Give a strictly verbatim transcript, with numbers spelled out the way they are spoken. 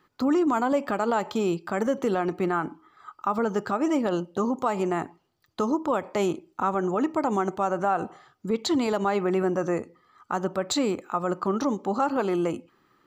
துளி மணலை கடலாக்கி கடிதத்தில் அனுப்பினான். அவளது கவிதைகள் தொகுப்பாகின. தொகுப்பு அட்டை அவன் ஒளிப்படம் அனுப்பாததால் வெற்று நீளமாய் வெளிவந்தது. அது பற்றி அவளுக்கொன்றும் புகார்கள் இல்லை.